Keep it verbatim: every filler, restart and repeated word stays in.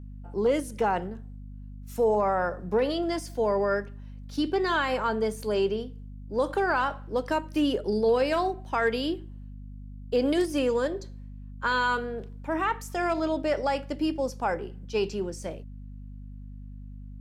Liz Gunn for bringing this forward. Keep an eye on this lady. Look her up. Look up the Loyal Party in New Zealand. Um, perhaps they're a little bit like the People's Party, J T was saying.